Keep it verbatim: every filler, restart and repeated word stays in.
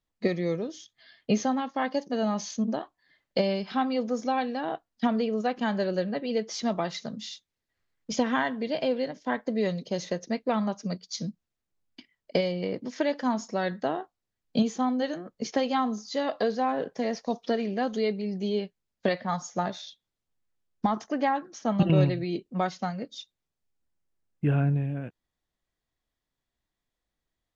görüyoruz. İnsanlar fark etmeden aslında, eee, hem yıldızlarla hem de yıldızlar kendi aralarında bir iletişime başlamış. İşte, her biri evrenin farklı bir yönünü keşfetmek ve anlatmak için. Eee, bu frekanslarda insanların, işte, yalnızca özel teleskoplarıyla duyabildiği frekanslar. Mantıklı geldi mi sana böyle Hımm. bir başlangıç? Yani